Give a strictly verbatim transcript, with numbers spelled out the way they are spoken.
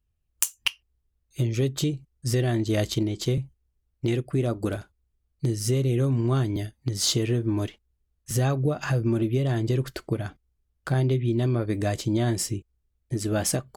Enjoki z'erangi ya kinekye n'erikwiragura nizerera omu mwanya nizisherura ebimuri. Zagwa aha bimuri by'erangi erikutukura kandi ebiine amababi ga kinyaatsi nizibaasa